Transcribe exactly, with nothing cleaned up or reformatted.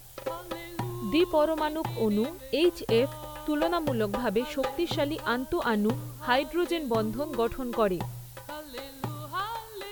দ্বিপরমাণুক অণু H F তুলনামূলকভাবে শক্তিশালী আন্তঃআণু হাইড্রোজেন বন্ধন গঠন করে।